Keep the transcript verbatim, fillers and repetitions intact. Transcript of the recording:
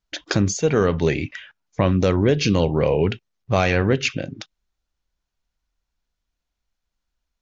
considerably from the original road via Richmond.